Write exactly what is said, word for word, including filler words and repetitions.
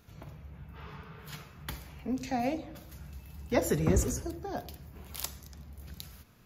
Okay. Yes, it is. It's hooked up.